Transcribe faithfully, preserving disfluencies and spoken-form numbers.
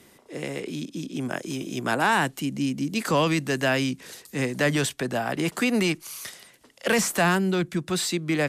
eh, i, i, i, i malati di, di, di Covid dai, eh, dagli ospedali, e quindi restando il più possibile a